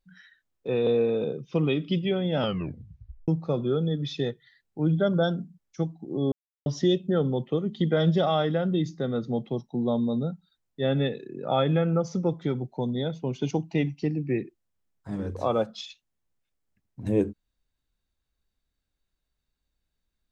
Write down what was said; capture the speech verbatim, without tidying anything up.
Ee, fırlayıp gidiyorsun yani. Bu kalıyor ne bir şey. O yüzden ben çok e, tavsiye etmiyorum motoru ki bence ailen de istemez motor kullanmanı. Yani e, ailen nasıl bakıyor bu konuya? Sonuçta çok tehlikeli bir e, Evet. araç. Evet.